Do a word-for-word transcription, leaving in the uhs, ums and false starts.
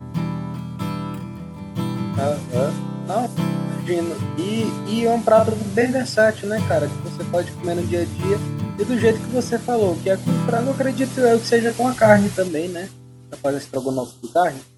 Uh, uh, não, imagino. E, e é um prato bem versátil, né, cara? Que você pode comer no dia a dia. E do jeito que você falou, que é com frango, acredito eu que seja com a carne também, né? Você faz estrogonofe de carne?